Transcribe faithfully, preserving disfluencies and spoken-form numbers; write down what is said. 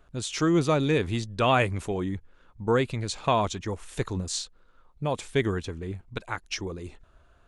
As true as I live, he's dying for you, breaking his heart at your fickleness. Not figuratively, but actually.